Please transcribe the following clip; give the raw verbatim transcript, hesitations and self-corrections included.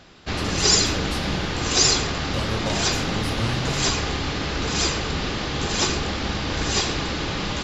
Butterball.